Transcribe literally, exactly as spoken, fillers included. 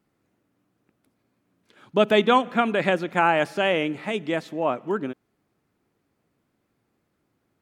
But they don't come to Hezekiah saying, hey, guess what? We're going to